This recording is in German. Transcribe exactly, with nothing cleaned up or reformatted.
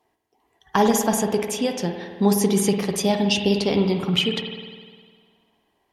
Alles, was er diktierte, musste die Sekretärin später in den Computer.